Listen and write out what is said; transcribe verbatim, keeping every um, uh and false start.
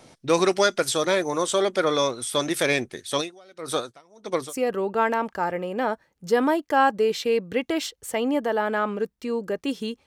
Dos grupos de personas en uno solo, pero lo, son diferentes. Son iguales, pero son- están juntos, pero son... स्य रोगाणां कारणेन Jamaica देशे British सैन्यदलानां मृत्यु गतिः